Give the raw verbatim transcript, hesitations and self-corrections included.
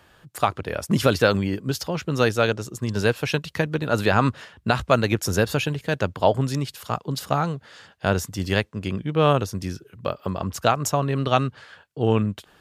frag bitte erst. Nicht, weil ich da irgendwie misstrauisch bin, sondern ich sage, das ist nicht eine Selbstverständlichkeit bei denen. Also wir haben Nachbarn, da gibt es eine Selbstverständlichkeit, da brauchen sie nicht fra- uns fragen. Ja, das sind die direkten Gegenüber, das sind die am Amtsgartenzaun nebendran und